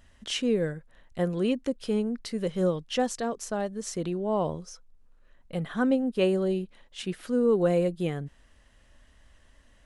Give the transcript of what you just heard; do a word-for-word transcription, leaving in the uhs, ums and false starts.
cheer, and lead the king to the hill just outside the city walls. And humming gaily, she flew away again.